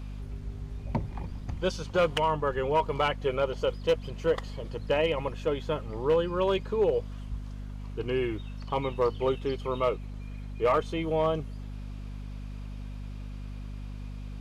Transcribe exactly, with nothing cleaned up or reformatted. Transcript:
This is Doug Barnberg, and welcome back to another set of tips and tricks. And today I'm going to show you something really really cool, the new Humminbird Bluetooth remote, the R C one